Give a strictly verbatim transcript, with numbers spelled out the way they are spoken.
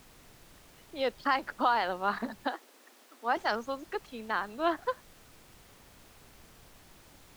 你也太快了吧！我还想说这个挺难的。